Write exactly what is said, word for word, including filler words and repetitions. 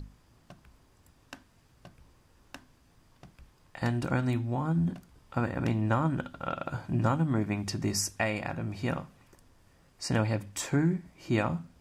And only one, I mean none, uh, none are moving to this A atom here. So now we have two here